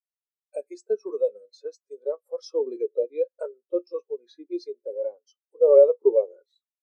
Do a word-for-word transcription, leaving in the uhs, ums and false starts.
Aquestes ordenances tindran força obligatòria en tots els municipis integrants, una vegada aprovades.